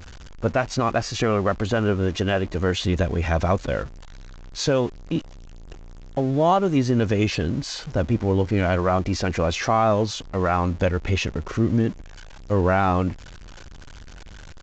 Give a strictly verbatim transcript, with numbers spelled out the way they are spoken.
but that's not necessarily representative of the genetic diversity that we have out there. So a lot of these innovations that people were looking at around decentralized trials, around better patient recruitment, around